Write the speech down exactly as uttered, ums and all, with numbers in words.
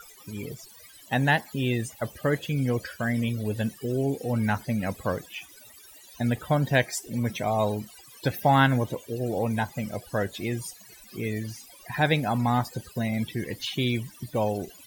years, and that is approaching your training with an all or nothing approach. And the context in which I'll define what the all or nothing approach is, is having a master plan to achieve goal